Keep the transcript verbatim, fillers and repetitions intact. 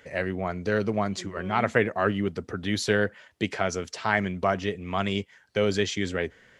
everyone. They're the ones who are not afraid to argue with the producer because of time and budget and money, those issues, right?